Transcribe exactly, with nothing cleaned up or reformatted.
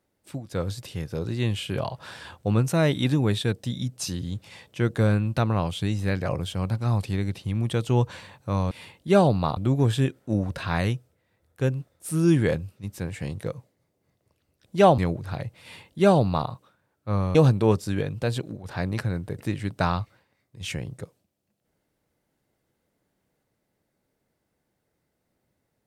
负责是铁则这件事哦，我们在一日为师的第一集就跟大门老师一起在聊的时候，他刚好提了一个题目叫做呃，要嘛如果是舞台跟资源，你只能选一个，要么有舞台，要么呃有很多的资源，但是舞台你可能得自己去搭，你选一个。